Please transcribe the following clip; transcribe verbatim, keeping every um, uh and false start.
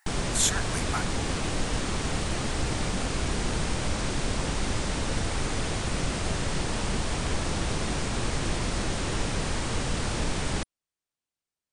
Certainly, but...